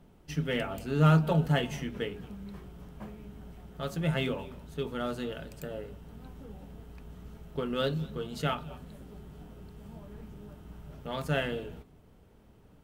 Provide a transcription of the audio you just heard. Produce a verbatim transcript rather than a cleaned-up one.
去背啊，只是它动态去背。然后这边还有，所以回到这里来，再滚轮滚一下，然后再